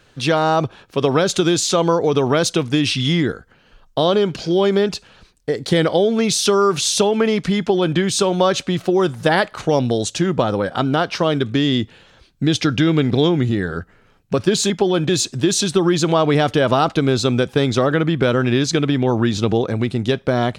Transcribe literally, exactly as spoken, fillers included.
job for the rest of this summer or the rest of this year. Unemployment can only serve so many people and do so much before that crumbles too, by the way. I'm not trying to be Mister Doom and Gloom here, but this people and this, this is the reason why we have to have optimism that things are going to be better and it is going to be more reasonable and we can get back